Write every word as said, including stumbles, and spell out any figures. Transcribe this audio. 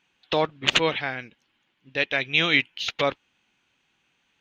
Thought beforehand that I knew its purpose.